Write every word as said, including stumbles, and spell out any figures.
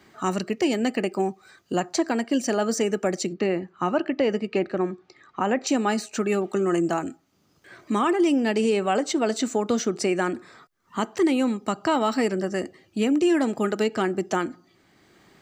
அவர்கிட்ட என்ன கிடைக்கும்? லட்சக்கணக்கில் செலவு செய்து படிச்சுக்கிட்டு அவர்கிட்ட எதுக்கு கேட்கணும்? அலட்சியமாய் ஸ்டுடியோவுக்குள் நுழைந்தான். மாடலிங் நடிகையை வளைச்சு வளைச்சு ஃபோட்டோ ஷூட் செய்தான். அத்தனையும் பக்காவாக இருந்தது. எம்டியிடம் கொண்டு போய் காண்பித்தான்.